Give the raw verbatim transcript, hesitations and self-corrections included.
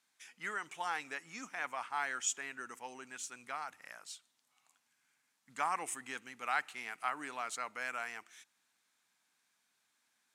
You're implying that you have a higher standard of holiness than God has. God will forgive me, but I can't. I realize how bad I am.